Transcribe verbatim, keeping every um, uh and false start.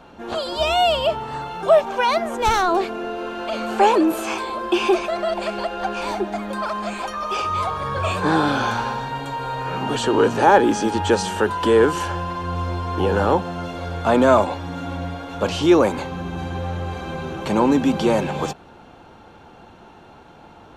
Yay! We're friends now! Friends! Wish it were that easy to just forgive, you know? I know, but healing can only begin with